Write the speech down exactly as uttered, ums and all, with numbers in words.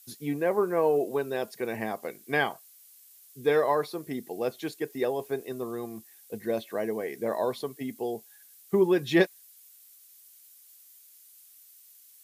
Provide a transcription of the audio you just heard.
You never know when that's going to happen. Now, there are some people, let's just get the elephant in the room addressed right away. There are some people who legit